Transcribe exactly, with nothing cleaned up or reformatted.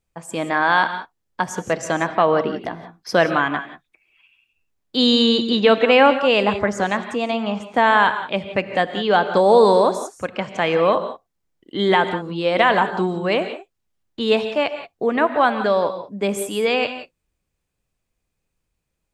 relacionada a su persona favorita, su hermana. Y, y yo creo que las personas tienen esta expectativa, todos, porque hasta yo la tuviera, la tuve, y es que uno cuando decide